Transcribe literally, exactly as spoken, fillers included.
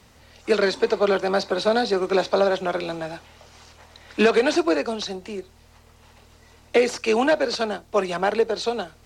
y el respeto por las demás personas, yo creo que las palabras no arreglan nada. Lo que no se puede consentir es que una persona, por llamarle persona,